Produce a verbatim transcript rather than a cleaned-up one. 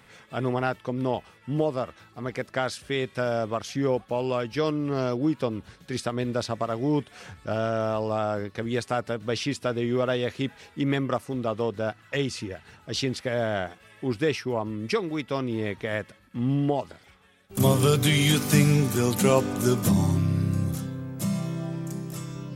anomenat, com no, Mother, en aquest cas fet eh, versió Paul John Wheaton, tristament desaparegut, eh, la, que havia estat baixista de Uriah Heep i membre fundador d'Asia. Així que us deixo amb John Wheaton i aquest Mother. Mother, do you think they'll drop the bomb?